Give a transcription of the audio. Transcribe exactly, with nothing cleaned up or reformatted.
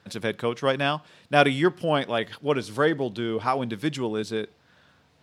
head coach right now. Now, to your point, like, what does Vrabel do? How individual is it?